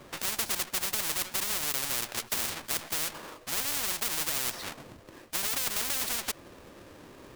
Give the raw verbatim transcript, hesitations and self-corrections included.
என்று செலுத்துவது மிகப்பெரிய ஊடகமாக இருக்கு. அப்போ மொழி வந்து மிக அவசியம். இதோட நல்ல விஷயம்